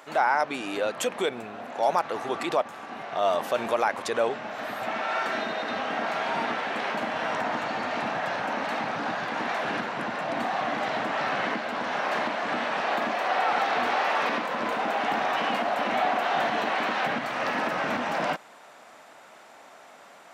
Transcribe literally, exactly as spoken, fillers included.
đã bị truất quyền có mặt ở khu vực kỹ thuật ở phần còn lại của trận đấu.